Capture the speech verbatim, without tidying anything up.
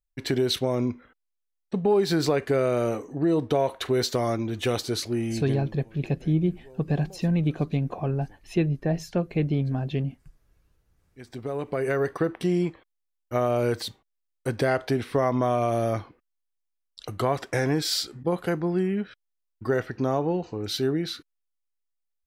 to this one. The Boys is like a real dark twist on the Justice League. Sugli altri applicativi, operazioni di copia e incolla, sia di testo che di immagini. It's developed by Eric Kripke. Uh, it's adapted from uh, a Garth Ennis book, I believe. Graphic novel or a series.